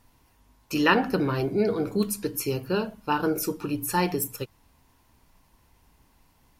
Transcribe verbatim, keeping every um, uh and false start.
Die Landgemeinden und Gutsbezirke waren zu Polizeidistrikten.